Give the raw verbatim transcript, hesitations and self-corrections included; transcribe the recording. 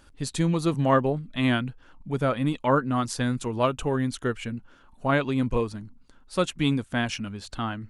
His tomb was of marble and, without any art nonsense or laudatory inscription, quietly imposing, such being the fashion of his time.